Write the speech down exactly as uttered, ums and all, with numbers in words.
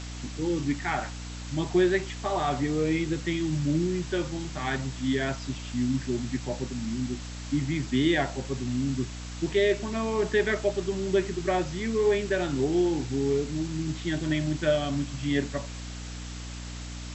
e tudo. E, cara, uma coisa que te falava, eu ainda tenho muita vontade de assistir um jogo de Copa do Mundo e viver a Copa do Mundo. Porque quando eu teve a Copa do Mundo aqui do Brasil, eu ainda era novo, eu não, não tinha também muita, muito dinheiro para